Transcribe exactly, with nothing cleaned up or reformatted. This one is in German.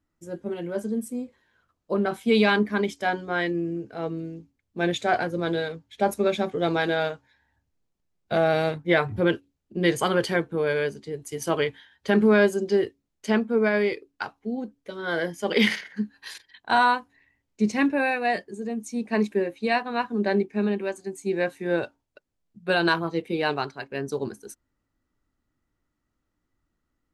diese Permanent Residency. Und nach vier Jahren kann ich dann mein, ähm, meine Staat, also meine Staatsbürgerschaft oder meine, äh, ja, permanent, nee, das andere Temporary Residency, sorry. Temporary sind Temporary, abu, sorry. äh, die Temporary Residency kann ich für vier Jahre machen und dann die Permanent Residency wäre für, wird danach nach den vier Jahren beantragt werden. So rum ist es.